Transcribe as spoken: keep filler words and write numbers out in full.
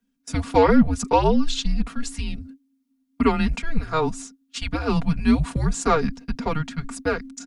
So far it was all as she had foreseen. But on entering the house, she beheld what no foresight had taught her to expect.